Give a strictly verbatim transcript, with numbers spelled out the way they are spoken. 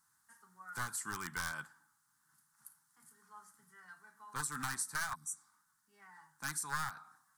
That's the worst. That's really bad. That's what he loves to do. Rip over. Those are nice towels. Yeah. Thanks a lot.